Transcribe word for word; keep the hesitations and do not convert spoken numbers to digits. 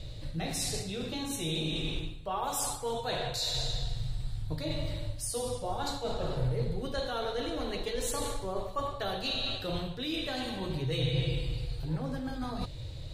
Next, you can see past perfect. Okay, so past perfect ಅಂದ್ರೆ ಭೂತಕಾಲದಲ್ಲಿ ಒಂದು ಕೆಲಸ perfect ಆಗಿ ಕಂಪ್ಲೀಟ್ ಆಗಿ ಹೋಗಿದೆ ಅನ್ನೋದನ್ನ ನಾವು